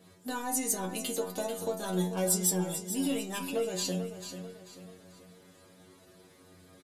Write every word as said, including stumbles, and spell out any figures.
نه عزیزم، این که دختر خودمه عزیزم، میدونی اخلاقشه.